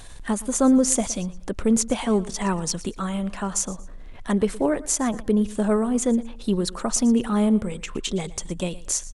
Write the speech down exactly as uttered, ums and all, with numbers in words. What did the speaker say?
As the sun was setting, the prince beheld the towers of the Iron Castle, and before it sank beneath the horizon, he was crossing the iron bridge which led to the gates.